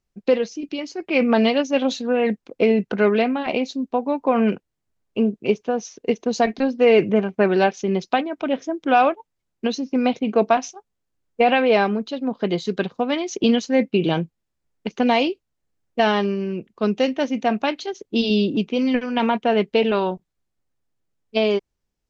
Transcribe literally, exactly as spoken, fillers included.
Pero sí pienso que maneras de resolver el, el problema es un poco con en estas, estos actos de, de rebelarse. En España, por ejemplo, ahora, no sé si en México pasa, que ahora veo a muchas mujeres súper jóvenes y no se depilan. Están ahí tan contentas y tan panchas y, y tienen una mata de pelo